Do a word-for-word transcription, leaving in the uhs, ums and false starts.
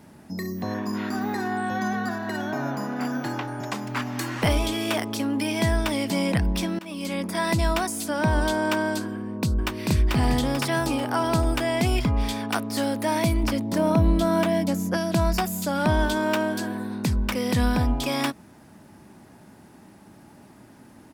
Baby, I can believe it. 어캠미를 다녀왔어. 하루 종일 all day. 어쩌다인지도 모르게 쓰러졌어. 그런 게